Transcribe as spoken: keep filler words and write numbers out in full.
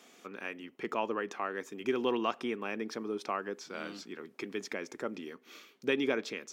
and you pick all the right targets and you get a little lucky in landing some of those targets, uh, mm. so, you know, convince guys to come to you, then you got a chance.